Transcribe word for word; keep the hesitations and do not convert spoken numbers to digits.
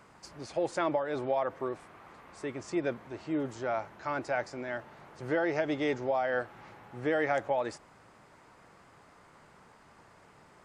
This whole soundbar is waterproof, so you can see the, the huge uh, contacts in there. It's very heavy gauge wire, very high quality.